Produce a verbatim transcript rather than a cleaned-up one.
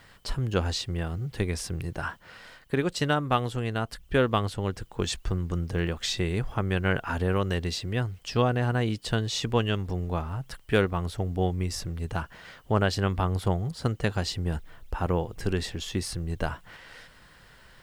참조하시면 되겠습니다. 그리고 지난 방송이나 특별 방송을 듣고 싶은 분들 역시 화면을 아래로 내리시면 주안의 하나 이천십오 년 분과 특별 방송 모음이 있습니다. 원하시는 방송 선택하시면 바로 들으실 수 있습니다.